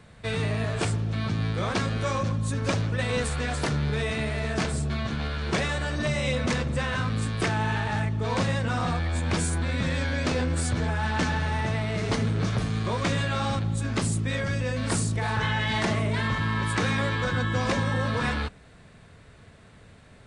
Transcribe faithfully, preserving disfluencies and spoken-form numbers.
Gonna go to the place that's the best. When I lay me down to die, going up to the spirit in the sky. Going up to the spirit in the sky. That's where I'm gonna go when